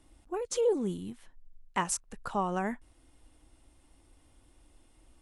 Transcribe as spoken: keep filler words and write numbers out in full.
Where do you live? Asked the caller.